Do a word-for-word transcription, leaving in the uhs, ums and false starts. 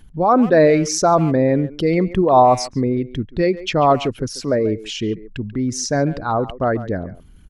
One day some men came to ask me to take charge of a slave ship to be sent out by them.